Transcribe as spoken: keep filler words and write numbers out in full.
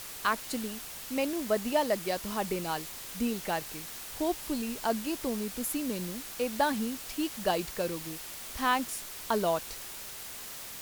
Actually ਮੈਨੂੰ ਵਧੀਆ ਲੱਗਿਆ ਤੁਹਾਡੇ ਨਾਲ ਡੀਲ ਕਰਕੇ ਹੋਪਫੁਲੀ ਅੱਗੇ ਤੋਂ ਵੀ ਤੁਸੀਂ ਮੈਨੂੰ ਇੱਦਾਂ ਹੀ ਠੀਕ ਗਾਈਡ ਕਰੋਗੇ ਥੈਂਕਸ ਅ ਲੋਟ।